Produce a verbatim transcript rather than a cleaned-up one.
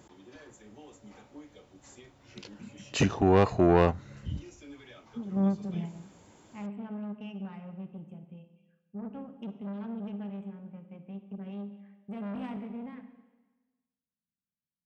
चिहुआ-हुआ। वो तो है। ऐसे हम लोग के एक बायोलॉजी टीचर थे। वो तो इतना मुझे परेशान करते थे कि भाई जब भी आते थे ना